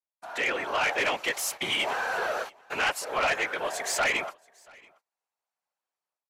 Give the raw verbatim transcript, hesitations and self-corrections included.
daily life. They don't get speed. And that's what I think the most exciting